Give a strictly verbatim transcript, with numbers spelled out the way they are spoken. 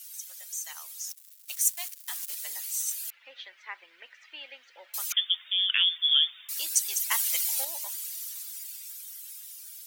for themselves. Expect ambivalence. Patients having mixed feelings or con- It is at the core of